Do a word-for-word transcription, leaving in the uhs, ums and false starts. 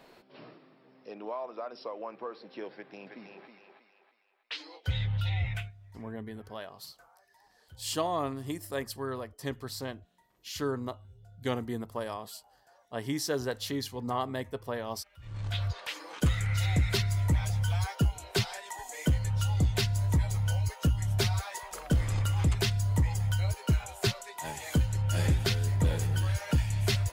In New Orleans, I just saw one person kill fifteen people. And we're going to be in the playoffs. Sean, he thinks we're like ten percent sure not going to be in the playoffs. Like he says that Chiefs will not make the playoffs.